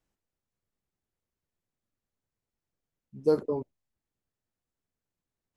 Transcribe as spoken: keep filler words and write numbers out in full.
D'accord.